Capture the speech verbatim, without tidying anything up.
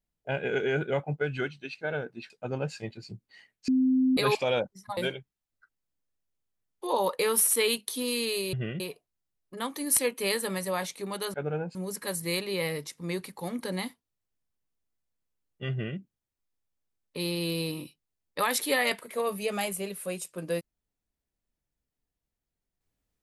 É, eu, eu, eu acompanho o Jojo desde que era desde adolescente, assim. Da Eu, história dele. pô, eu sei que Uhum. não tenho certeza, mas eu acho que uma das É adolescente. músicas dele é tipo meio que conta, né? Uhum. E eu acho que a época que eu ouvia mais ele foi tipo em